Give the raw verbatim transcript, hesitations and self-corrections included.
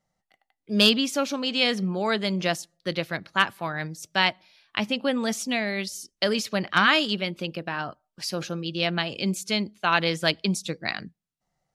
maybe social media is more than just the different platforms. But I think when listeners, at least when I even think about social media, my instant thought is like Instagram.